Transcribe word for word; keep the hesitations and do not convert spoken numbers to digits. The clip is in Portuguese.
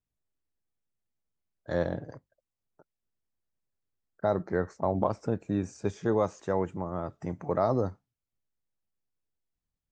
É, cara, pior que falam bastante isso. Você chegou a assistir a última temporada?